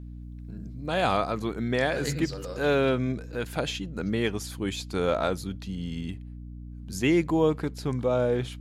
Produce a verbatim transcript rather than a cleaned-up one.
Naja, also im Meer, es gibt ähm, verschiedene Meeresfrüchte, also die Seegurke zum Beispiel.